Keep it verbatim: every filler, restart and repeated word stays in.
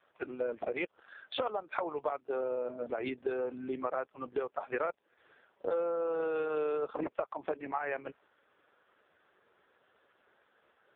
الفريق. ان شاء الله نتحولوا بعد العيد الامارات ونبداو التحضيرات. خليت طاقم فني معايا من